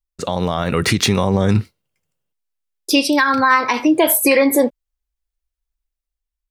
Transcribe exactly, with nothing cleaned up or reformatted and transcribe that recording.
online or teaching online? Teaching online, I think that students and